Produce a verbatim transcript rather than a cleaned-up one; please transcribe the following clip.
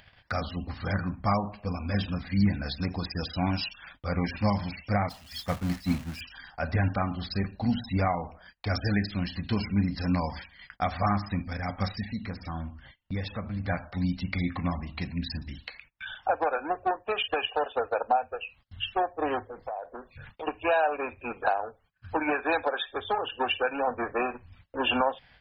Caso o Governo paute pela mesma via nas negociações para os novos prazos estabelecidos, adiantando ser crucial que as eleições de dois mil e dezanove avancem para a pacificação e a estabilidade política e económica de Moçambique. Agora, no contexto das Forças Armadas, estou preocupado porque há lentidão. Por exemplo, as pessoas gostariam de ver os nossos